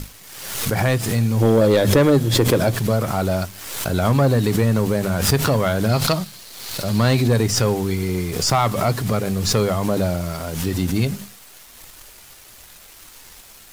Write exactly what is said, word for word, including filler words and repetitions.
بحيث انه هو يعتمد بشكل اكبر على العملاء اللي بينه وبينها ثقة وعلاقة. ما يقدر يسوي، صعب اكبر انه يسوي عملاء جديدين.